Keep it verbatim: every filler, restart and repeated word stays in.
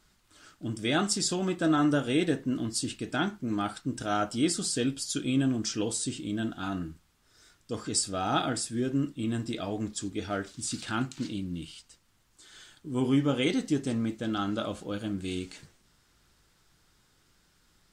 Und während sie so miteinander redeten und sich Gedanken machten, trat Jesus selbst zu ihnen und schloss sich ihnen an. Doch es war, als würden ihnen die Augen zugehalten, sie kannten ihn nicht. »Worüber redet ihr denn miteinander auf eurem Weg?«